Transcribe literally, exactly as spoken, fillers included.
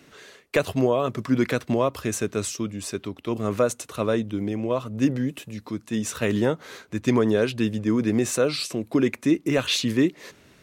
Quatre mois, un peu plus de quatre mois après cet assaut du sept octobre, un vaste travail de mémoire débute du côté israélien. Des témoignages, des vidéos, des messages sont collectés et archivés.